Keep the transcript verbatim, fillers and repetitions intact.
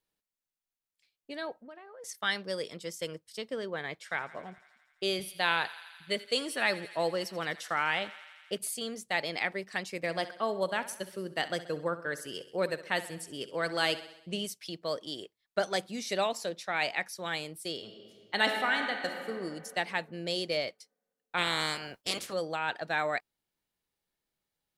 You know, what I always find really interesting, particularly when I travel, is that the things that I w- always want to try, it seems that in every country they're like, oh, well, that's the food that like the workers eat or the peasants eat or like these people eat. But like you should also try X, Y, and Z. And I find that the foods that have made it um, into a lot of our